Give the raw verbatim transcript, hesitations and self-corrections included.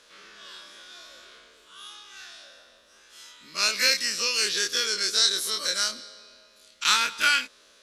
Malgré qu'ils ont rejeté le message de Feu Branham, attends.